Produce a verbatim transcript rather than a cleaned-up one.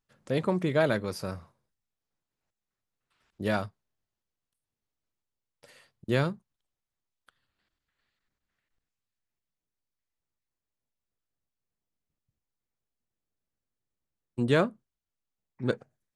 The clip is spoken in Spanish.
Está bien complicada la cosa. Ya, ya. ¿Ya?